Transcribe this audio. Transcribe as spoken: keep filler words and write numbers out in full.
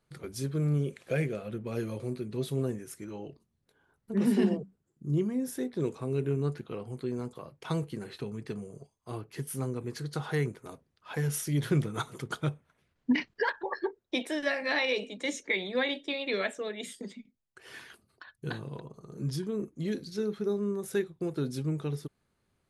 とか自分に害がある場合は本当にどうしようもないんですけど、なんかその二面性っていうのを考えるようになってから本当になんか短気な人を見ても、あ、決断がめちゃくちゃ早いんだな、早すぎるんだなとか、決断が早いって確かに言われてみればそうですね。いや、自分、ゆ普段の性格を持ってる自分からする